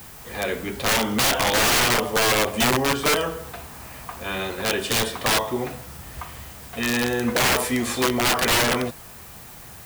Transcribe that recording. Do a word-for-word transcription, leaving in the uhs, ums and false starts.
Had a good time, met a lot of uh, viewers there, and had a chance to talk to them, and bought a few flea market items.